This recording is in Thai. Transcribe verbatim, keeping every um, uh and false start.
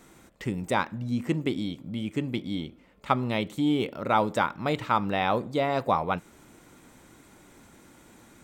ถึงจะดีขึ้นไปอีกดีขึ้นไปอีกทำไงที่เราจะไม่ทำแล้วแย่กว่าวัน